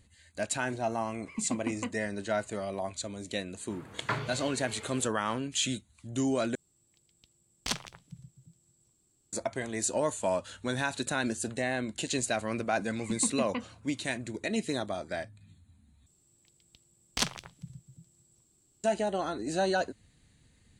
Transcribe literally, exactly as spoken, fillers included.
That times how long somebody's there in the drive-thru or how long someone's getting the food. That's the only time she comes around. She do a little... Apparently it's our fault. When half the time it's the damn kitchen staff around the back, they're moving slow. We can't do anything about that. It's like y'all don't... It's like y'all...